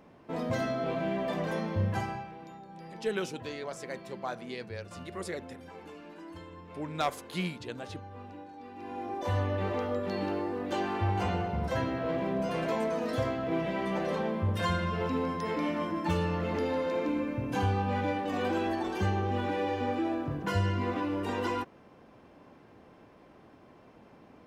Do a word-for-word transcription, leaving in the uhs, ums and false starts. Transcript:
Και λέω σου ότι είμαστε κάτι οπαδί ever. Στην Κύπρο είσαι κάτι που να βγει και να έχει...